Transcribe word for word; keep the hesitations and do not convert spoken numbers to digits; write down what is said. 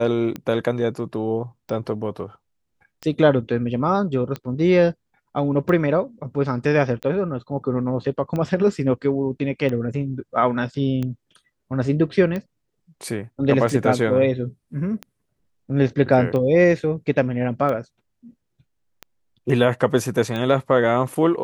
tal, tal candidato tuvo tantos votos. Sí, claro, entonces me llamaban, yo respondía. A uno primero, pues antes de hacer todo eso, no es como que uno no sepa cómo hacerlo, sino que uno tiene que ir a unas, indu- a unas, in- unas inducciones Sí, donde le explicaban todo capacitación. eso. Ujú. Donde le explicaban Ok. todo eso, que también eran pagas. ¿Y las capacitaciones las pagaban full